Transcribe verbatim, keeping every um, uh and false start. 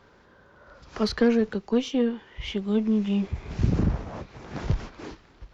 подскажи какой сегодня день